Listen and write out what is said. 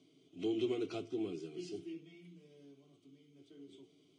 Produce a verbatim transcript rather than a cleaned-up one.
Dondurmanın katkı malzemesi.